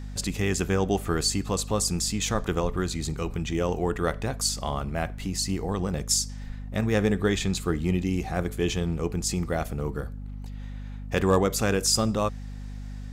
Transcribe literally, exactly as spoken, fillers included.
S D K is available for C plus plus and C sharp developers using OpenGL or DirectX on Mac, P C, or Linux, and we have integrations for Unity, Havoc Vision, OpenSceneGraph, and Ogre. Head to our website at sundog.